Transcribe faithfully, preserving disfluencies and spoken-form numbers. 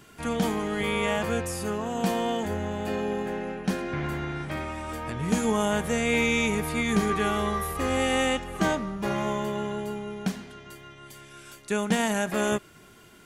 Story ever told, and who are they if you don't fit the mold? Don't ever